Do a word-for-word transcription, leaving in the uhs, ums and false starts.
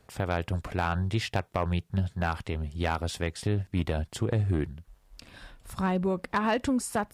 Stadtverwaltung planen, die Stadtbaumieten nach dem Jahreswechsel wieder zu erhöhen. Freiburg: Erhaltungssatz